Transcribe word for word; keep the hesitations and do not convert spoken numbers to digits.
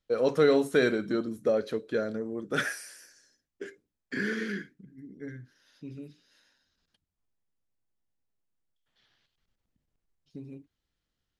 E, otoyol seyrediyoruz daha çok yani burada. Hı hı, hı hı.